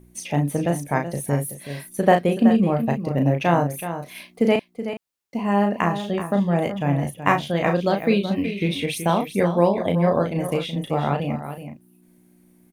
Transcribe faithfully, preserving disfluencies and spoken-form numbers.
trends and best practices so that they can be more effective in their jobs. Today, today to have Ashley from Reddit join us. Ashley, I would love for you to introduce yourself, your role, and your organization to our audience.